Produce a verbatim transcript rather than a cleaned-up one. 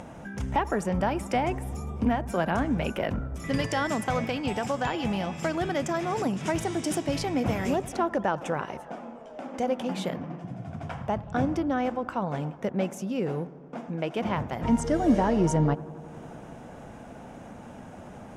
Peppers and diced eggs? That's what I'm making. The McDonald's Jalapeno Double Value Meal for limited time only. Price and participation may vary. Let's talk about drive. Dedication. That undeniable calling that makes you make it happen. Instilling values in my